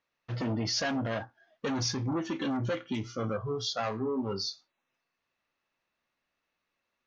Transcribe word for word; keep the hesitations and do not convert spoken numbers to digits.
in December in a significant victory for the Hausa rulers.